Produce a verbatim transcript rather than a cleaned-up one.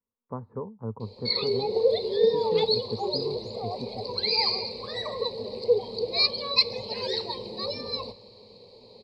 Paso al concepto de ciclo perceptivo específico.